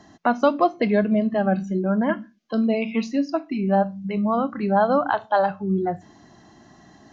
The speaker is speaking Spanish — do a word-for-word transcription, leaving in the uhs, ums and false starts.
Pasó posteriormente a Barcelona, donde ejerció su actividad de modo privado hasta la jubilación.